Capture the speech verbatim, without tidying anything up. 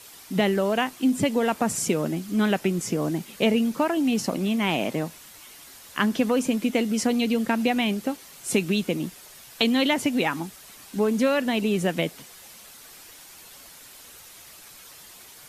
Da allora inseguo la passione, non la pensione, e rincorro i miei sogni in aereo. Anche voi sentite il bisogno di un cambiamento? Seguitemi e noi la seguiamo. Buongiorno Elisabeth.